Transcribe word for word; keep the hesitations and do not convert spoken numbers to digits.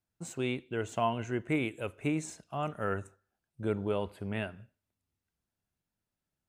sweet their songs repeat of peace on earth, goodwill to men.